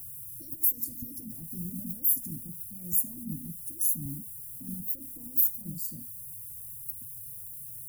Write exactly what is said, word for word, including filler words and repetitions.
He was educated at the University of Arizona at Tucson on a football scholarship.